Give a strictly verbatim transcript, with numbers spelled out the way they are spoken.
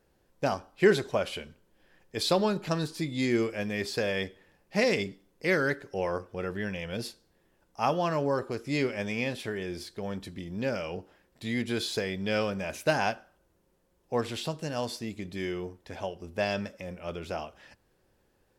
Now, here's a question. If someone comes to you and they say, hey, Eric, or whatever your name is, I want to work with you, and the answer is going to be no, do you just say no and that's that? Or is there something else that you could do to help them and others out?